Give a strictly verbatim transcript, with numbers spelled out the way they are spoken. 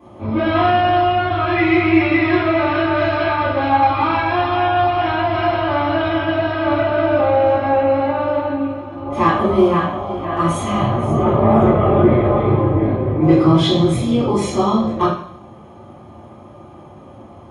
تقویت اثر به کارشناسی استاد